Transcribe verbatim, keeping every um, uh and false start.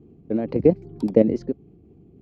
करना, ठीक है। देन इसके